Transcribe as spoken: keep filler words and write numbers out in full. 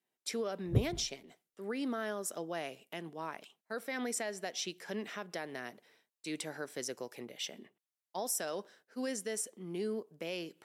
to a mansion three miles away, and why? Her family says that she couldn't have done that due to her physical condition. Also, who is this new bae